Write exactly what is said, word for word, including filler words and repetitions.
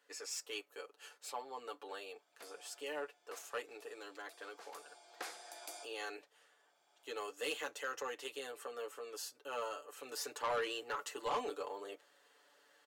is a scapegoat, someone to blame, because they're scared, they're frightened, and they're backed in a corner. And, you know, they had territory taken from the from the uh, from the Centauri not too long ago, only